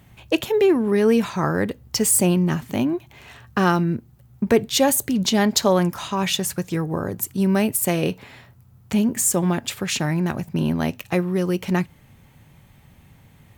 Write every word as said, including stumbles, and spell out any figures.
It can be really hard to say nothing, um, but just be gentle and cautious with your words. You might say, thanks so much for sharing that with me. Like, I really connect.